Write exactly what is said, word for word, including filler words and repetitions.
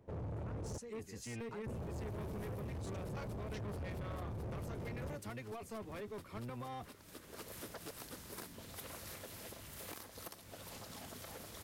एसीसीले yes विषयमा कुनै पनि खुलासा गरेको छैन। दर्शकबिन्दु, क्षणिक वर्षा भएको खण्डमा